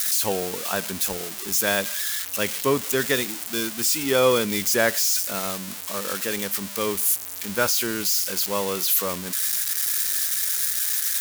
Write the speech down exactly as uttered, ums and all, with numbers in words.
told I've been told is that like both they're getting the, the C E O and the execs um, are, are getting it from both investors as well as from